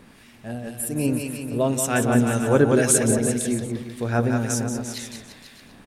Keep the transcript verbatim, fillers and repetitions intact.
and singing alongside one another. What a blessing. Thank you for having us.